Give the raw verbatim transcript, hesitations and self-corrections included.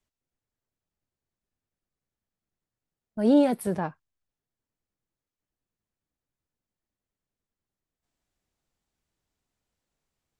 あ、いいやつだ。